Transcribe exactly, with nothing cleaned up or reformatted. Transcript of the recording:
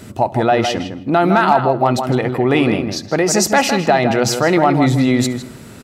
population, no matter what one's political leanings. But it's especially dangerous for anyone whose views